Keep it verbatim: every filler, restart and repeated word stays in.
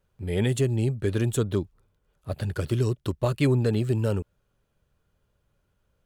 మేనేజర్ని బెదిరించొద్దు. అతని గదిలో తుపాకీ ఉందని విన్నాను.